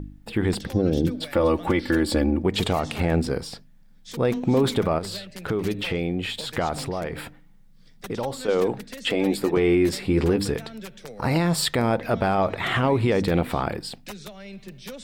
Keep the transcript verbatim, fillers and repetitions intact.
through his parents, fellow Quakers in Wichita, Kansas. Like most of us, COVID changed Scott's life. It also changed the ways he lives it. I asked Scott about how he identifies.